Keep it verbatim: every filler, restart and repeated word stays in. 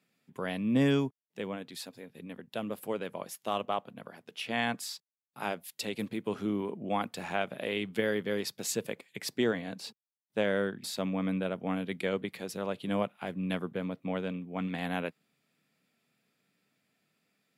brand new. They want to do something that they've never done before. They've always thought about but never had the chance. I've taken people who want to have a very, very specific experience. There are some women that have wanted to go because they're like, you know what, I've never been with more than one man at a time.